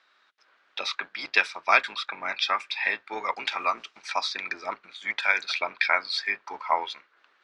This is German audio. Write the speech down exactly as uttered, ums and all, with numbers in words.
Das Gebiet der Verwaltungsgemeinschaft Heldburger Unterland umfasst den gesamten Südteil des Landkreises Hildburghausen.